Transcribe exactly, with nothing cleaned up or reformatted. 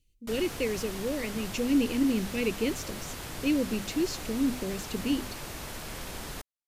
What if there is a war and they join the enemy and fight against us? They will be too strong for us to beat.